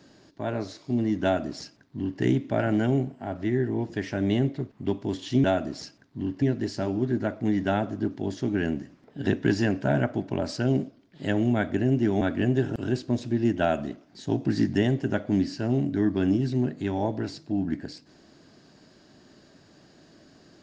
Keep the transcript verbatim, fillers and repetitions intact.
para as comunidades. Lutei para não haver o fechamento do postinho de Lutei de saúde da comunidade do Poço Grande. Representar a população é uma grande, uma grande responsabilidade. Sou presidente da Comissão de Urbanismo e Obras Públicas.